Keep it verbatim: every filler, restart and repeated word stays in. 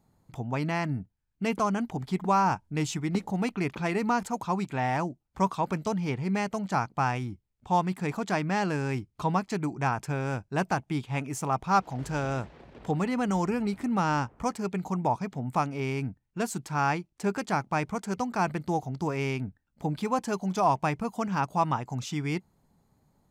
ผมไว้แน่นในตอนนั้นผมคิดว่าในชีวิตนี้คงไม่เกลียดใครได้มากเท่าเขาอีกแล้วเพราะเขาเป็นต้นเหตุให้แม่ต้องจากไปพ่อไม่เคยเข้าใจแม่เลยเขามักจะดุด่าเธอและตัดปีกแห่งอิสรภาพของเธอผมไม่ได้มโนเรื่องนี้ขึ้นมาเพราะเธอเป็นคนบอกให้ผมฟังเองและสุดท้ายเธอก็จากไปเพราะเธอต้องการเป็นตัวของตัวเองผมคิดว่าเธอคงจะออกไปเพื่อค้นหาความหมายของชีวิต